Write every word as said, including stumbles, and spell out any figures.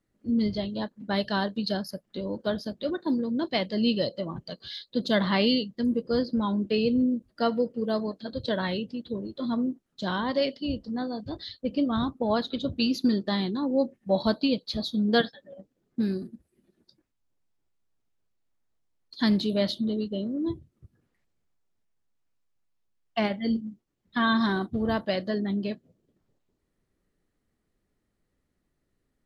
मिल जाएंगे, आप by car भी जा सकते हो, कर सकते हो, बट हम लोग ना पैदल ही गए थे वहां तक। तो चढ़ाई एकदम, बिकॉज माउंटेन का वो पूरा वो था, तो चढ़ाई थी थोड़ी, तो हम जा रहे थे इतना ज्यादा, लेकिन वहां पहुंच के जो पीस मिलता है ना, वो बहुत ही अच्छा सुंदर सा है। हम्म। हाँ जी, वैष्णो देवी गई हूँ मैं। पैदल। हाँ हाँ, पूरा पैदल नंगे।